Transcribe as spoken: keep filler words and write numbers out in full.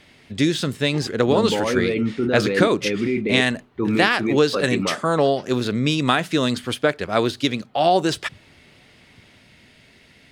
do some things at a wellness retreat as a coach. And that was an internal, it was a me, my feelings perspective. I was giving all this